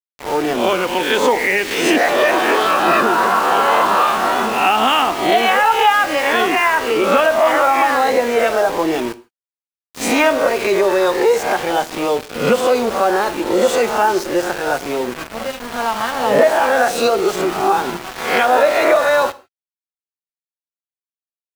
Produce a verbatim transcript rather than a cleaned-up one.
Olha, olha, professor. Ajá. Déjalo que hable, déjalo que hable. Y yo le pongo la mano a ella y ella me la pone a mí. Siempre que yo veo esta relación, yo soy un fanático, yo soy fan de esa relación. ¿Por qué puso la mano? De esa relación yo soy fan. Cada vez que yo veo